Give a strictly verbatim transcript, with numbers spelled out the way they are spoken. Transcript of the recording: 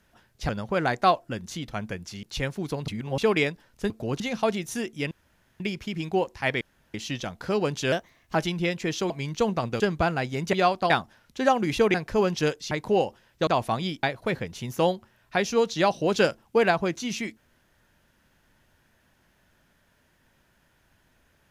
可能会来到冷气团等级。前副总统罗秀莲曾国经好几次严厉批评过台北市长柯文哲，他今天却受民众党的正班来演讲邀到，这让吕秀莲柯文哲开阔，要到防疫还会很轻松，还说只要活着，未来会继续。